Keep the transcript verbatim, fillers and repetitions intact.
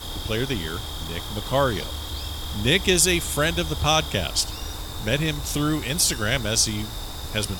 Player of the Year, Nick Macario. Nick is a friend of the podcast. Met him through Instagram, as he has been